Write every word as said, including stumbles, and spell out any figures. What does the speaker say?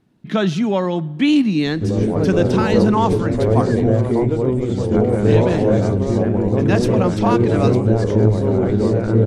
Because you are obedient to the tithes and offerings part. Amen. And that's what I'm talking about.